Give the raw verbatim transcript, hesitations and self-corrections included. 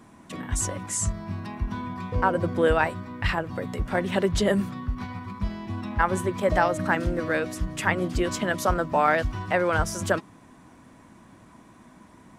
gymnastics. Out of the blue, I had a birthday party at a gym. I was the kid that was climbing the ropes, trying to do chin-ups on the bar. Everyone else was jumping.